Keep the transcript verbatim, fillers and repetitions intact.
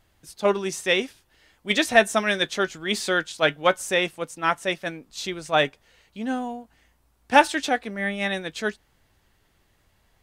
It's totally safe. We just had someone in the church research like what's safe, what's not safe, and she was like, you know, Pastor Chuck and Marianne in the church,